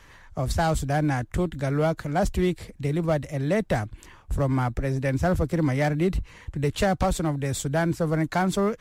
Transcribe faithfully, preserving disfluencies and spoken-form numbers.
of South Sudan, uh, Tut Galwak, last week delivered a letter from uh, President Salva Kiir Mayardit to the chairperson of the Sudan Sovereign Council,